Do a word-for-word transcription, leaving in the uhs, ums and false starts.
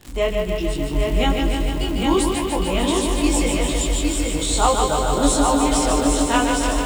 Técnica de desenvolvimento, indústria, comércio e serviços, o saldo da balança comercial do Estado